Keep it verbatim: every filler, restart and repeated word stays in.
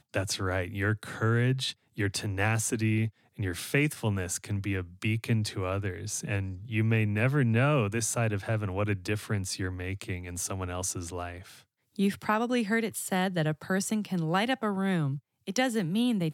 That's right. Your courage, your tenacity, and your faithfulness can be a beacon to others. And you may never know this side of heaven what a difference you're making in someone else's life. You've probably heard it said that a person can light up a room. It doesn't mean they